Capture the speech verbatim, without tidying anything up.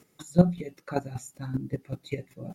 nach Sowjet-Kasachstan deportiert worden.